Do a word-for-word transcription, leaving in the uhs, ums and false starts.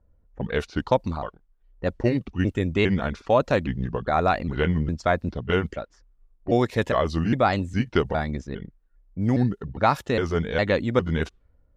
vom F C Kopenhagen. Der Punkt bringt den Dänen einen Vorteil gegenüber Gala im Rennen um den zweiten Tabellenplatz. Borek hätte also lieber einen Sieg der Bayern gesehen. Nun brachte er seinen Ärger über den F C